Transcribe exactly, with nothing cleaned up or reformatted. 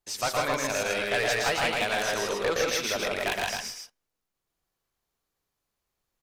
es va començar a dedicar espai a canals europeus i sud-americans.